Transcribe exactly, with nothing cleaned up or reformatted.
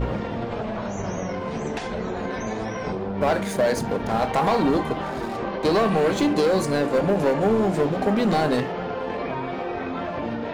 Claro que faz, pô. Tá, tá maluco. Pelo amor de Deus, né? Vamos, vamos, vamos combinar, né?